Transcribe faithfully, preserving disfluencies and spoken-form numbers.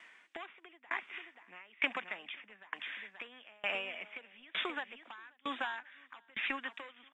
possibilidades, né? Isso é importante frisar. Tem é, serviços adequados a, ao perfil de todos os